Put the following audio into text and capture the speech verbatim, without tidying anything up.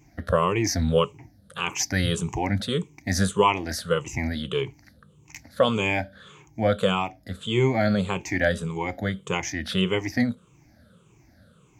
your priorities and what actually is important to you is just write a list of everything that you do. From there, work out if you only had two days in the work week to actually achieve everything,